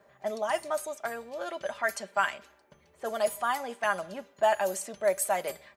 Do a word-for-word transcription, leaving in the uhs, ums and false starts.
and live mussels are a little bit hard to find. So when I finally found them, you bet I was super excited